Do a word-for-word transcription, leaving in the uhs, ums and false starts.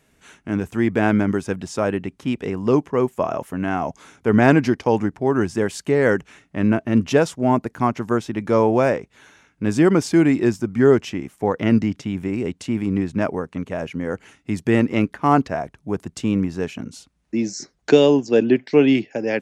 And the three band members have decided to keep a low profile for now. Their manager told reporters they're scared and, and just want the controversy to go away. Nazir Masoodi is the bureau chief for N D T V, a T V news network in Kashmir. He's been in contact with the teen musicians. These girls were literally, they had